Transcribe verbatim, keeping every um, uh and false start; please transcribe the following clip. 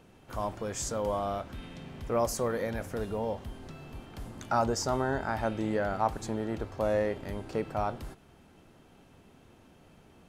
accomplished, so uh, they're all sort of in it for the goal. Uh, this summer I had the uh, opportunity to play in Cape Cod.